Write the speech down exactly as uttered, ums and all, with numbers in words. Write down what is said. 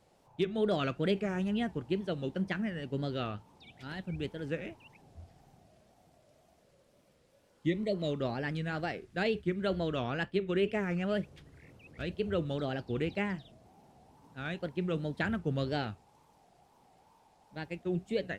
Kiếm màu đỏ là của đê ca anh em nhé, còn kiếm dòng màu trắng trắng này là của em giê. Đấy, phân biệt rất là dễ. Kiếm rồng màu đỏ là như nào vậy? Đây, kiếm rồng màu đỏ là kiếm của đê ca anh em ơi. Đấy, kiếm rồng màu đỏ là của đê ca. Đấy, còn kiếm rồng màu trắng là của em giê. Và cái câu chuyện tại